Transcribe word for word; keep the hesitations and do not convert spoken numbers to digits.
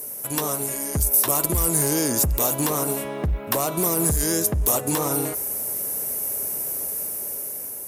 Badman, Badman ist Badman, Badman ist Badman.